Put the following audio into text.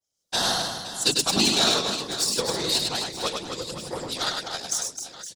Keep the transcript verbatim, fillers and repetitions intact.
So tell me about stories like what you're looking for in the archives.